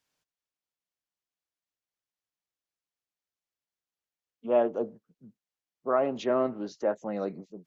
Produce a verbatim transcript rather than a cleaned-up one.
Yeah, like Brian Jones was definitely like the